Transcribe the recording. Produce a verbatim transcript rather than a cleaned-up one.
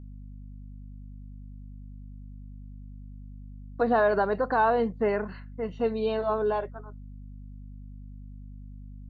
Pues la verdad me tocaba vencer ese miedo a hablar con